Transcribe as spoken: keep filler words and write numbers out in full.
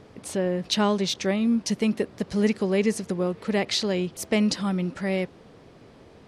It's a childish dream to think that the political leaders of the world could actually spend time in prayer.